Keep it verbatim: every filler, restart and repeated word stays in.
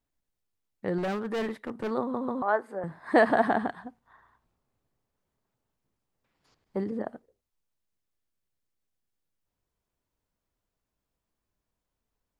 Eu lembro dele de cabelo rosa. Ele...